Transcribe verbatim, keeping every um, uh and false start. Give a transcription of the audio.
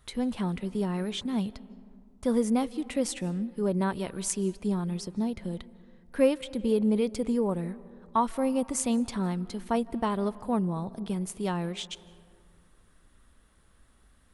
to encounter the Irish knight, till his nephew Tristram, who had not yet received the honors of knighthood, craved to be admitted to the order, offering at the same time to fight the Battle of Cornwall against the Irish.